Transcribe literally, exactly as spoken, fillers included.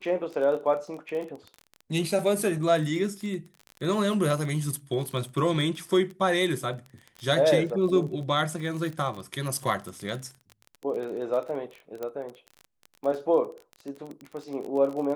Champions, tá ligado? quatro, cinco Champions. E a gente tá falando de La Ligas que eu não lembro exatamente dos pontos, mas provavelmente foi parelho, sabe? Já é, Champions, o, o Barça ganha nas oitavas, ganha nas quartas, tá ligado? Pô, exatamente, exatamente. Mas, pô, se tu, tipo assim, o argumento